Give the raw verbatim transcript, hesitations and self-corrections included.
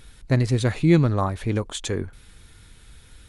then it is a human life he looks to.